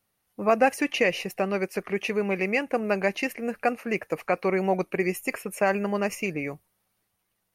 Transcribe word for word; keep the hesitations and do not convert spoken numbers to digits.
Вода все чаще становится ключевым элементом многочисленных конфликтов, которые могут привести к социальному насилию.